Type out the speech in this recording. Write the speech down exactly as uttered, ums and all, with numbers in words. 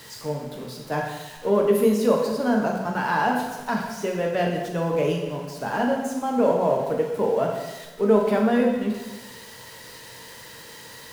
kontor. Och det finns ju också sådana att man har ärvt aktier med väldigt låga ingångsvärden som man då har på depå. Och då kan man ju